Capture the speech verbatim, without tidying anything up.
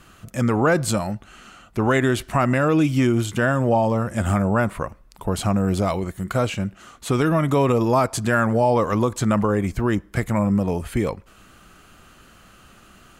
In the red zone, the Raiders primarily use Darren Waller and Hunter Renfrow. Of course, Hunter is out with a concussion, so they're going to go to a lot to Darren Waller or look to number eighty-three, picking on the middle of the field.